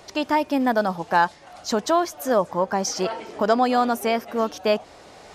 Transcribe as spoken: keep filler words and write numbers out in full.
式体験などのほか、書調室を公開し、子ども用の制服を着て